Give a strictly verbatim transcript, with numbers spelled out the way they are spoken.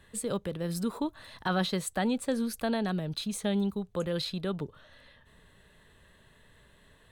si opět ve vzduchu a vaše stanice zůstane na mém číselníku po delší dobu.